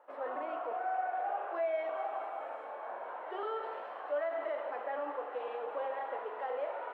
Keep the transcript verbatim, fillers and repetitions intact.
Al médico, pues todos, todas me faltaron porque fueron las cervicales.